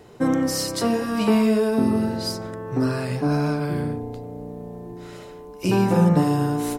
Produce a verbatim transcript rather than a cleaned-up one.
To use my heart, even if